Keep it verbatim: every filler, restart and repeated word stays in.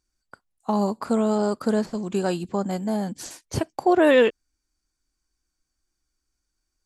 어, 그러, 그래서 우리가 이번에는 체코를